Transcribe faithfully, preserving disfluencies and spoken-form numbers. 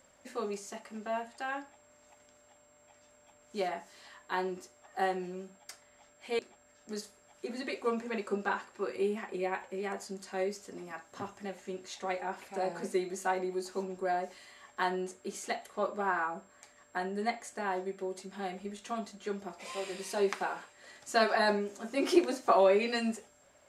before his second birthday. Yeah, and um, he was he was a bit grumpy when he come back, but he he had, he had some toast and he had pap and everything straight after, because okay. he was saying he was hungry, and he slept quite well. And the next day we brought him home. He was trying to jump off the side of the sofa, so um, I think he was fine. And